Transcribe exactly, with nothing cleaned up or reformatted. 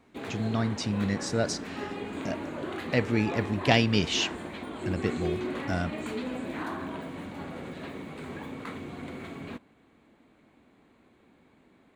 one hundred nineteen minutes, so that's uh, every every game-ish and a bit more. Um,